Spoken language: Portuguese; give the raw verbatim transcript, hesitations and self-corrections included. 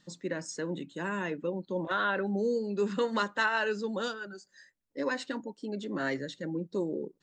conspiração de que ai, vão tomar o mundo, vão matar os humanos. Eu acho que é um pouquinho demais, acho que é muito